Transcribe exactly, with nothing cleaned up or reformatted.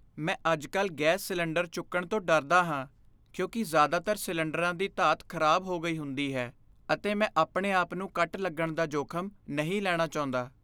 ਮੈਂ ਅੱਜਕੱਲ੍ਹ gas cylinder ਚੁੱਕਣ ਤੋਂ ਡਰਦਾ ਹਾਂ ਕਿਉਂਕਿ ਜ਼ਿਆਦਾਤਰ ਸਿਲੰਡਰਾਂ ਦੀ ਧਾਤ ਖ਼ਰਾਬ ਹੋ ਗਈ ਹੁੰਦੀ ਹੈ ਅਤੇ ਮੈਂ ਆਪਣੇ ਆਪ ਨੂੰ ਕੱਟ ਲੱਗਣ ਦਾ ਜੋਖਮ ਨਹੀਂ ਲੈਣਾ ਚਾਹੁੰਦਾ।